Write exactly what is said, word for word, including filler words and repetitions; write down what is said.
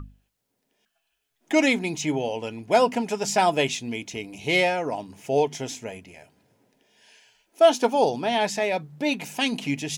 Good evening to you all, and welcome to the Salvation Meeting here on Fortress Radio. First of all, may I say a big thank you to